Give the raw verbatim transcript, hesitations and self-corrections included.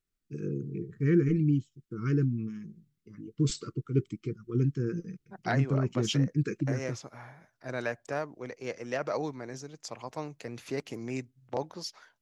آه، خيال علمي في عالم آه، يعني بوست ابوكاليبتيك كده، ولا انت ولا انت ايوه رايك إيه؟ بس عشان انت اكيد هي لعبتها. ص- انا لعبتها، وال- هي اللعبه اول ما نزلت صراحه كان فيها كميه بوجز